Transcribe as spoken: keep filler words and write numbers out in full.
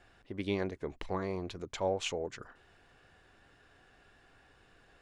He began to complain to the tall soldier.